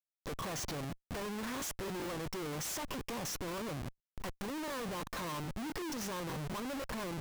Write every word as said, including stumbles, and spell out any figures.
The question, the last thing you want to do is second guess the room. At Luminary dot com, you can design a one-of-a-kind